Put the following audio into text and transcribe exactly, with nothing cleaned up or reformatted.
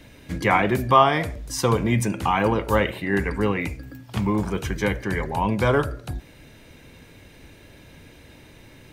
guided by, so it needs an eyelet right here to really move the trajectory along better.